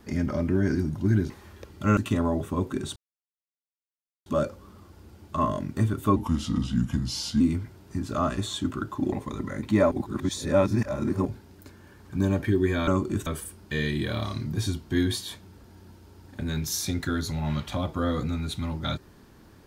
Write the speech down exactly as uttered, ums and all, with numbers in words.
and under it. Look at his, I don't know if the camera will focus, but um, if it focuses, you can see his eye is super cool. Further back, yeah, we'll and then up here we have if a um, this is boost, and then sinkers along the top row, and then this middle guy.